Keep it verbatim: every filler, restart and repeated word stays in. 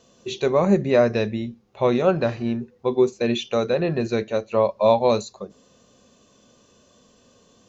اشتباه بیادبی پایان دهیم و گسترش دادن نزاکت را آغاز کنیم.